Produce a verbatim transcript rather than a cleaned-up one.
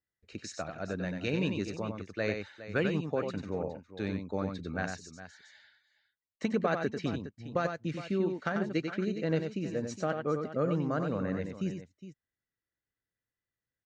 kickstart other than gaming is going to play a very important role doing going to the masses. Think about the team. But if you kind of they create N F Ts and start earning money on N F Ts,